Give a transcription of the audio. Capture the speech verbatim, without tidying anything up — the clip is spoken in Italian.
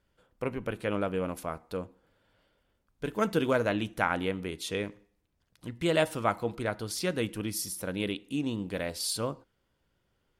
proprio perché non l'avevano fatto. Per quanto riguarda l'Italia, invece, il P L F va compilato sia dai turisti stranieri in ingresso,